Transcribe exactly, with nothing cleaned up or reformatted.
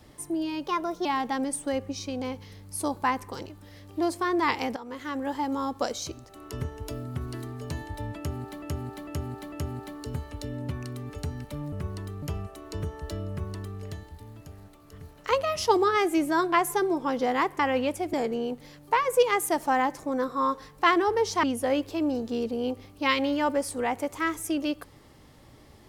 رسمی گواهی عدم سوء پیشینه صحبت کنیم. لطفاً در ادامه همراه ما باشید. اگر شما عزیزان قصد مهاجرت برای دارین، بعضی از سفارتخونه ها بنا به ویزایی که میگیرین، یعنی یا به صورت تحصیلی